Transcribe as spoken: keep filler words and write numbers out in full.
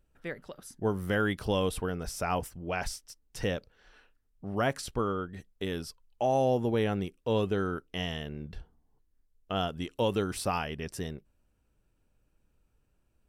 very close. We're very close. We're in the southwest tip. Rexburg is all the way on the other end, uh, the other side. It's in